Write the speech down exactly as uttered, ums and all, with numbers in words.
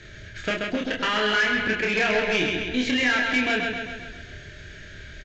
सब कुछ ऑनलाइन प्रक्रिया होगी, इसलिए आपकी मर्जी